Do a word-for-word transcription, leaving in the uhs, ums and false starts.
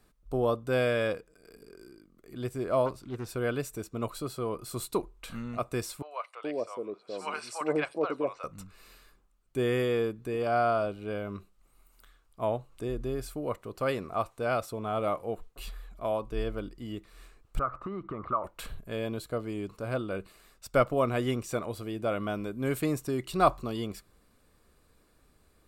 både lite, ja, lite surrealistiskt men också så, så stort mm. att det är svårt att liksom, liksom. Svår, svårt att greppa det på något sätt. Mm. Det, det är ja, det, det är svårt att ta in att det är så nära, och ja, det är väl i praktiken klart. Eh, nu ska vi ju inte heller spä på den här jinxen och så vidare, men nu finns det ju knappt någon jinx